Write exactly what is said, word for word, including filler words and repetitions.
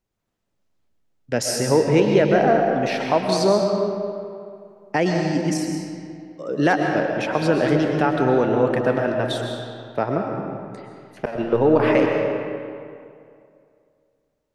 بس هو هي بقى مش حافظة أي اسم. لا، مش حافظة الأغاني بتاعته هو اللي هو كتبها لنفسه، فاهمة؟ فاللي هو حاجة.